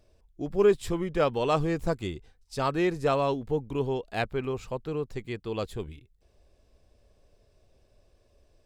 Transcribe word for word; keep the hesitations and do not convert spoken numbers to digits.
উপরের ছবিটা বলা হয়ে থাকে চাঁদের যাওয়া উপগ্রহ অ্যাপোলো সতেরো থেকে তোলা ছবি